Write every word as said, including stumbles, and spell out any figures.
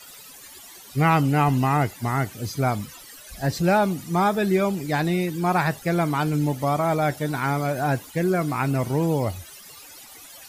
نعم نعم، معك معك اسلام. اسلام، ما باليوم يعني ما راح اتكلم عن المباراة، لكن اتكلم عن الروح.